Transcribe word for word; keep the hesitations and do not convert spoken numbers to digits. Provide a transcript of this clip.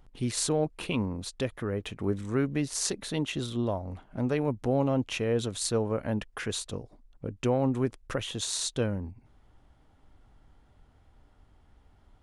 He saw kings decorated with rubies six inches long, and they were borne on chairs of silver and crystal, adorned with precious stone.